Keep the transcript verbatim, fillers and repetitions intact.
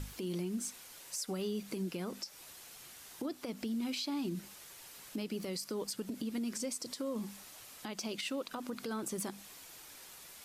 feelings, swathed in guilt? Would there be no shame? Maybe those thoughts wouldn't even exist at all. I take short upward glances at...